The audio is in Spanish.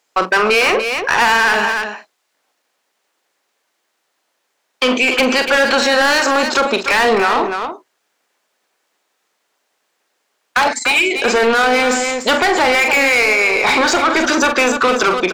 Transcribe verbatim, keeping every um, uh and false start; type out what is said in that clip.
O también, ah, en ti, en ti, pero tu ciudad es muy tropical, ¿no? Ah, sí, o sea, no es... Yo pensaría que... Ay, no sé por qué pienso que es como tropical.